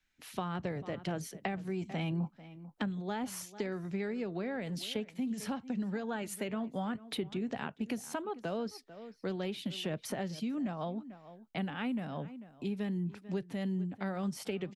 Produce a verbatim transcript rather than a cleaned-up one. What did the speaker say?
father that does everything unless they're very aware and shake things up and realize they don't want to do that. Because some of those relationships, as you know, and I know, even within our own state of